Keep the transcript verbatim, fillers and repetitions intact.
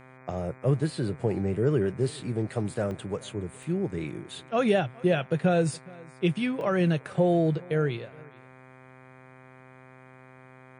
Uh, oh, this is a point you made earlier. This even comes down to what sort of fuel they use. Oh, yeah, yeah, because if you are in a cold area,